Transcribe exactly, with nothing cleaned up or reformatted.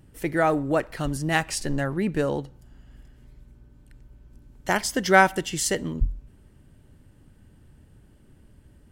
figure out what comes next in their rebuild. That's the draft that you sit and